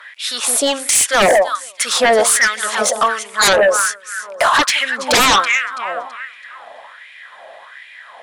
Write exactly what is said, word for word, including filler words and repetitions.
He seemed still to hear the sound of his own words. Cut him down!